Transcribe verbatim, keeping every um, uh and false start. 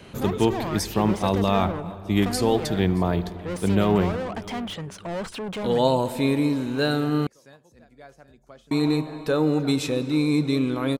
The book is from Allah, the exalted in might, the knowing. غافر الذنب للتوب شديد العقاب